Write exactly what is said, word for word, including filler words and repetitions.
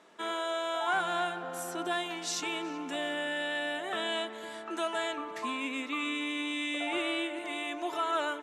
Suda işinde dalen piri